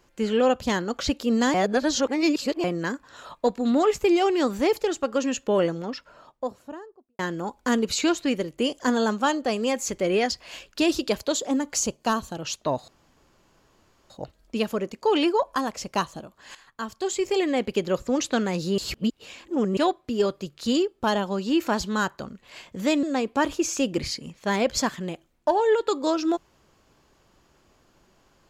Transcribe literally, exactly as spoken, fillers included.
της Λόρα Πιάνο ξεκινάει αντάσταση στο ένα, όπου μόλις τελειώνει ο δεύτερος παγκόσμιος πόλεμος, ο Φράνκο Πιάνο, ανιψιός του ιδρυτή, αναλαμβάνει τα ενία της εταιρείας και έχει και αυτός ένα ξεκάθαρο στόχο. Διαφορετικό λίγο, αλλά ξεκάθαρο. Αυτός ήθελε να επικεντρωθούν στο να γίνουν πιο ποιοτική παραγωγή υφασμάτων. Δεν να υπάρχει σύγκριση. Θα έψαχνε όλο τον κόσμο